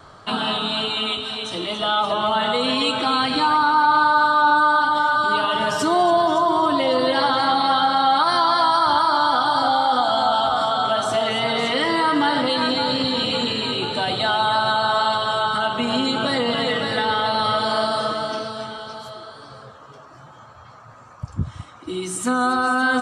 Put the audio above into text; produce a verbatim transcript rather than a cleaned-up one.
सल्लल्लाहु अलैहि या या रसूल अल्लाह वसल्लम अलैका या हबीब अल्लाह।